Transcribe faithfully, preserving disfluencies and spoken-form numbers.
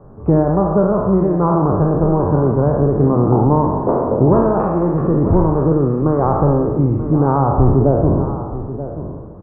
كمصدر رسمي للمعلومات خلينا نسميه اجراءات ولكن مالوزمون ولا واحد يهز تليفونه مازالوا الجماعه في اجتماعات في انتظار